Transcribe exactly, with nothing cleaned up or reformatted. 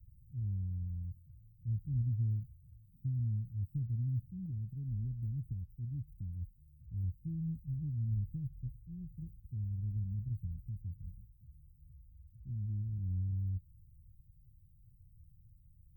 e qualcuno dice siamo, siete rimasti indietro, noi abbiamo chiesto di uscire eh, come avevano chiesto altre squadre che erano presenti in quel progetto. Quindi